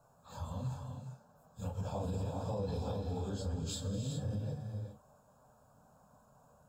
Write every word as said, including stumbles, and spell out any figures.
calm. You know, put holiday, holiday, holiday, holiday, holiday, holiday,